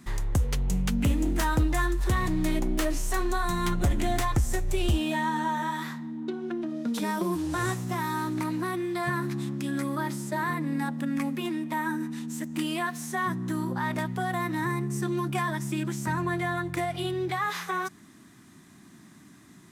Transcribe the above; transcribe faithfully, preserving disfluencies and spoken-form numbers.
Bintang dan planet bersama bergerak setia. Jauh mata memandang, di luar sana penuh bintang. Setiap satu ada peranan, semua galaksi bersama dalam keindahan.